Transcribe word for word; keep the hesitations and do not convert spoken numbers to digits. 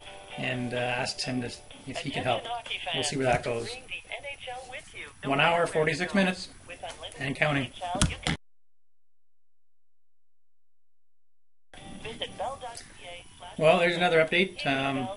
and uh, asked him to, if he can help. We'll see where that goes. One hour, forty-six minutes, and counting. Well, there's another update. Um,